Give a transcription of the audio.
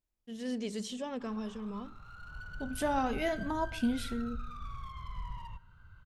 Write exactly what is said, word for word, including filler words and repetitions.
这这是理直气壮的干坏事儿吗？我不知道，因为猫平时